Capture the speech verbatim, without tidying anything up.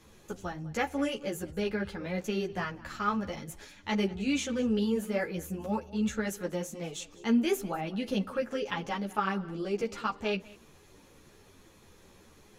Discipline definitely is a bigger community than confidence, and it usually means there is more interest for this niche. And this way, you can quickly identify related topics